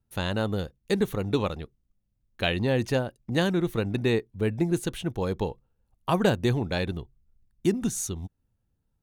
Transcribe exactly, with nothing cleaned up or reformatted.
ഫാനാന്ന് എന്റെ ഫ്രണ്ട് പറഞ്ഞു. കഴിഞ്ഞ ആഴ്ച ഞാൻ ഒരു ഫ്രണ്ടിന്റെ വെഡിങ് റിസപ്ഷന് പോയപ്പോ അവിടെ അദ്ദേഹം ഉണ്ടായിരുന്നു. എന്ത് സിം